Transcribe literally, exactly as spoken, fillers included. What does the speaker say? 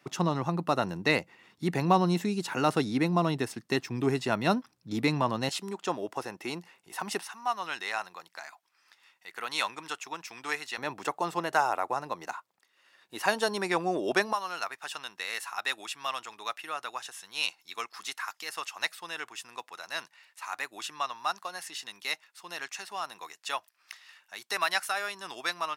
오천 원을 환급받았는데 이 백만 원이 수익이 잘 나서 이백만 원이 됐을 때 중도 해지하면 이백만 원에 십육 점 오 퍼센트인 삼십삼만 원을 내야 하는 거니까요. 그러니 연금저축은 중도에 해지하면 무조건 손해다라고 하는 겁니다. 이 사연자님의 경우 오백만 원을 납입하셨는데 사백오십만 원 정도가 필요하다고 하셨으니 이걸 굳이 다 깨서 전액 손해를 보시는 것보다는 사백오십만 원만 꺼내 쓰시는 게 손해를 최소화하는 거겠죠. 이때 만약 쌓여있는 오백만 원